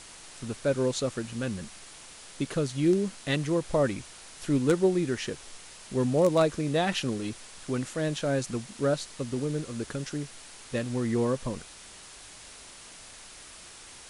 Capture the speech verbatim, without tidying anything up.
for the federal suffrage amendment, because you and your party, through liberal leadership, were more likely nationally to enfranchise the rest of the women of the country than were your opponents.